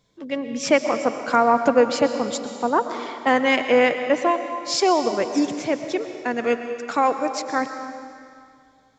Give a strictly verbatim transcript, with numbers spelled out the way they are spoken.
Bugün bir şey konuştuk, kahvaltıda böyle bir şey konuştuk falan. Yani e, mesela şey oldu böyle ilk tepkim hani böyle kavga çıkart